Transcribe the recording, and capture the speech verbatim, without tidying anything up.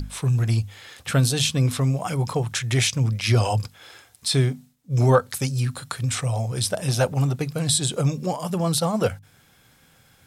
from really transitioning from what I would call traditional job to work that you could control? Is that is that one of the big bonuses? And what other ones are there?